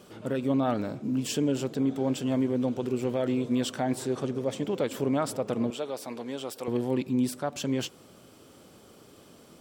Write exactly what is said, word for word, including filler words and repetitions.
regionalne. Liczymy, że tymi połączeniami będą podróżowali mieszkańcy choćby właśnie tutaj, Czwórmiasta, Tarnobrzega, Sandomierza, Stalowej Woli i Niska, przemieszczeni